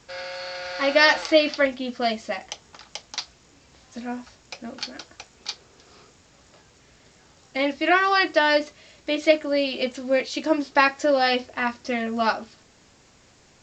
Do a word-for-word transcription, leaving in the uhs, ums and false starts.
I got Save Frankie playset. Is it off? No, it's not. And if you don't know what it does, basically it's where she comes back to life after love.